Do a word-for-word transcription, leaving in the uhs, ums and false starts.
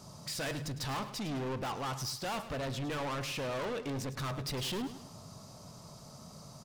Excited to talk to you about lots of stuff, but as you know, our show is a competition.